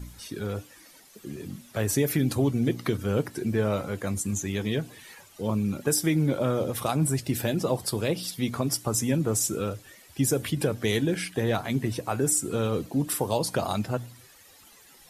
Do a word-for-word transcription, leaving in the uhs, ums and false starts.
äh, bei sehr vielen Toten mitgewirkt in der äh, ganzen Serie. Und deswegen äh, fragen sich die Fans auch zu Recht, wie konnte es passieren, dass äh, dieser Peter Baelish, der ja eigentlich alles äh, gut vorausgeahnt hat,